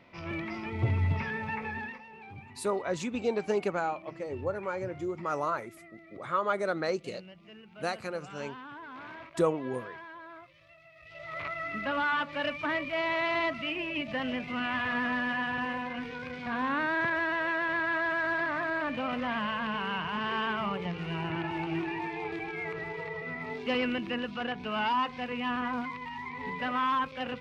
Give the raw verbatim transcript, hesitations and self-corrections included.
So as you begin to think about, okay, what am I going to do with my life? How am I going to make it? That kind of thing. Don't worry.